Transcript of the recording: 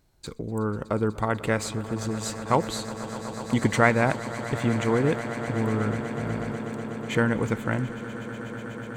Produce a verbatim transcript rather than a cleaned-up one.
or other podcast services helps, you could try that if you enjoyed it, or uh, sharing it with a friend.